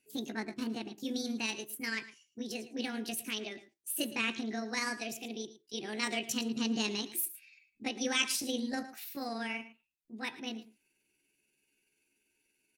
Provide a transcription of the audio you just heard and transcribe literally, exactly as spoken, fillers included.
think about the pandemic, you mean that it's not, we just, we don't just kind of sit back and go, well, there's going to be, you know, another ten pandemics, but you actually look for what went